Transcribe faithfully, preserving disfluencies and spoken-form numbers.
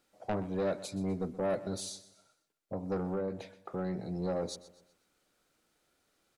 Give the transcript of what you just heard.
pointed out to me the brightness of the red, green and yellow